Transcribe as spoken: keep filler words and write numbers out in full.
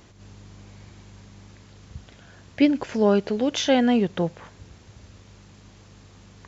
пинк флойд лучшее на ютуб